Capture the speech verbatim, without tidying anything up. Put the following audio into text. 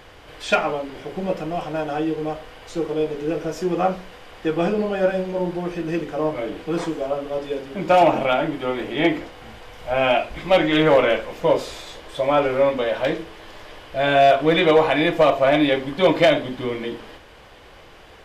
شعبا حكومة النوع حنا هايقنا سوق لنا ديدان كاسي ودان يبهدنا ما يرين مرو بوحي الهيل كرام ولا سوق على الغاديات انت واحد راعي بدون هيك آه مرجع هوري of course Somali رون باي هاي آه ولي بواحد ينفع فهني يقدون كان قدوني